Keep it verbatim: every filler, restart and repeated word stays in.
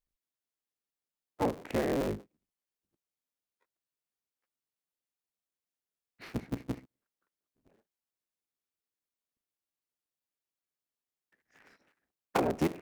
Ok. Allora, ti